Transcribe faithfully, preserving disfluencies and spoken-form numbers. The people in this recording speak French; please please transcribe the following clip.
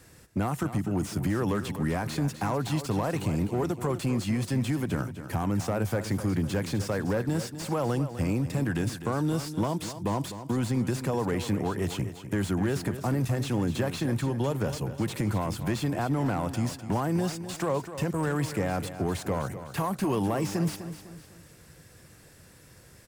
Not for people with severe allergic reactions, allergies to lidocaine, or the proteins used in Juvederm. Common side effects include injection site redness, swelling, pain, tenderness, firmness, lumps, bumps, bruising, discoloration, or itching. There's a risk of unintentional injection into a blood vessel, which can cause vision abnormalities, blindness, stroke, temporary scabs, or scarring. Talk to a licensed